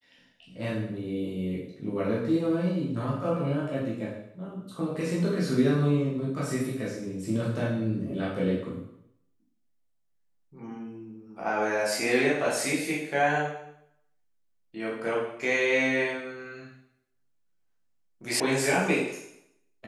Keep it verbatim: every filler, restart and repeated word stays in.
En mi lugar de tío ahí, no, todo por la práctica. No, como que siento que su vida es muy, muy pacífica si, si no están en la película. Mm, a ver, así de vida pacífica, yo creo que... mm, Winston Gambit.